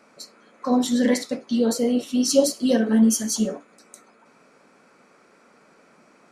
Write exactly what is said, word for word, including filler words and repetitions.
con sus respectivos edificios y organización.